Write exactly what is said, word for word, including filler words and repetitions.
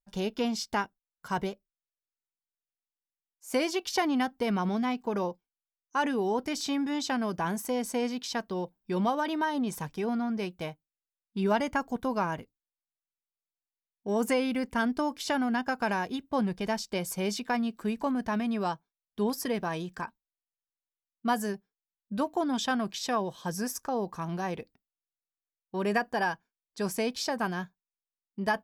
経験した壁。政治記者になって間もない頃、ある大手新聞社の男性政治記者と夜回り前に酒を飲んでいて、言われたことがある。大勢いる担当記者の中から一歩抜け出して政治家に食い込むためにはどうすればいいか。まず、どこの社の記者を外すかを考える。俺だったら女性記者だな。だっ